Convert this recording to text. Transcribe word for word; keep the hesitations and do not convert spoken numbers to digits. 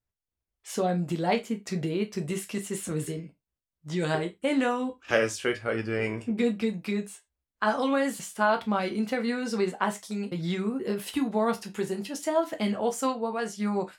So I'm delighted today to discuss this with him. Jurai, hello. Hi Astrid, how are you doing? Good, good, good. I always start my interviews with asking you a few words to present yourself, and also what was your